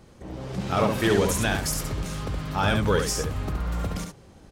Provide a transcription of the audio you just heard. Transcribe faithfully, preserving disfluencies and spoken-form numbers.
I don't fear what's next. I embrace it.